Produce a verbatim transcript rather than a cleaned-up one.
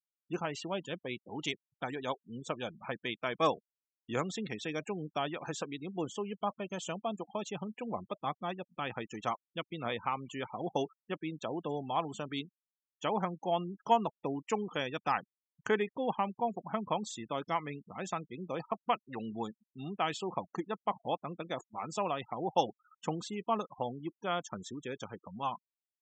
亦係示威者被堵截，大約有五十人係被逮捕。而響星期四嘅中午，大約係十二點半，數以百計嘅上班族開始響中環畢打街一帶係聚集，一邊係喊住口號，一邊走到馬路上邊，走向干干諾道中嘅一帶。佢哋高喊光復香港、時代革命、解散警隊、刻不容緩、五大訴求缺一不可等等嘅反修例口號。從事法律行業嘅陳小姐就係咁話。